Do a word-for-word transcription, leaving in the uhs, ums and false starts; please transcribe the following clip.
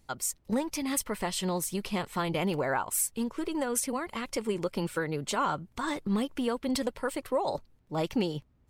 LinkedIn has professionals you can't find anywhere else, including those who aren't actively looking for a new job, but might be open to the perfect role, like me.